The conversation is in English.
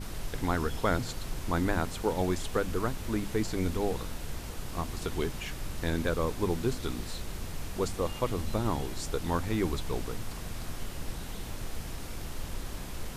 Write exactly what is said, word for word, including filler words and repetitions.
At my request, my mats were always spread directly facing the door, opposite which, and at a little distance, was the hut of boughs that Marheya was building.